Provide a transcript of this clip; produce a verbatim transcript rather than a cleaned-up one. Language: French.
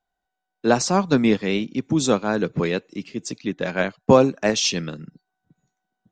La sœur de Mireille épousera le poète et critique littéraire Paul Aeschimann.